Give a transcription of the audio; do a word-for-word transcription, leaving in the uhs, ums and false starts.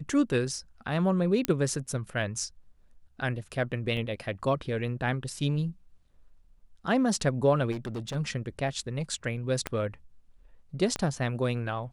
The truth is, I am on my way to visit some friends, and if Captain Benedict had got here in time to see me, I must have gone away to the junction to catch the next train westward, just as I am going now.